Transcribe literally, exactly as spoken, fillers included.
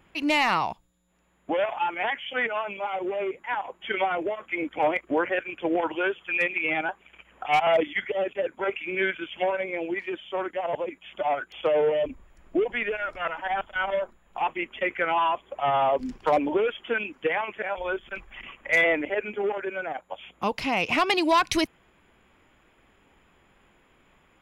right now? Well, I'm actually on my way out to my walking point. We're heading toward Lewiston, Indiana. Uh, you guys had breaking news this morning, and we just sort of got a late start. So um, we'll be there about a half hour. I'll be taking off um, from Lewiston, downtown Lewiston, and heading toward Indianapolis. Okay. How many walked with